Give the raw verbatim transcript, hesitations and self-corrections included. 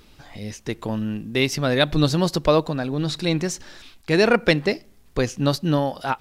este, con Daisy Madrigal, pues nos hemos topado con algunos clientes que de repente, pues no, no,